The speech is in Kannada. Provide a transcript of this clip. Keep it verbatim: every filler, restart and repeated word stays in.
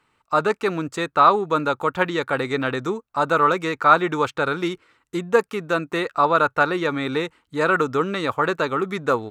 ಅದಕ್ಕೆ ಮುಂಚೆ ತಾವು ಬಂದ ಕೊಠಡಿಯ ಕಡೆಗೆ ನಡೆದು ಅದರೊಳಗೆ ಕಾಲಿಡುವಷ್ಟರಲ್ಲಿ ಇದ್ದಕ್ಕಿದ್ದಂತೆ ಅವರ ತಲೆಯ ಮೇಲೆ ಎರಡು ದೊಣ್ಣೆಯ ಹೊಡೆತಗಳು ಬಿದ್ದವು.